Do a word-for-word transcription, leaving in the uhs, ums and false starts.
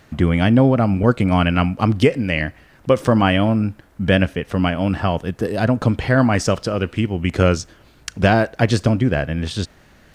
doing. I know what I'm working on, and I'm I'm getting there. But for my own benefit, for my own health, it, I don't compare myself to other people because that I just don't do that. And it's just